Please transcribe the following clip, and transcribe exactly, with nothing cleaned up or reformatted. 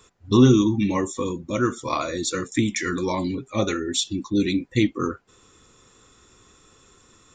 Blue Morpho butterflies are featured along with others, including Paper.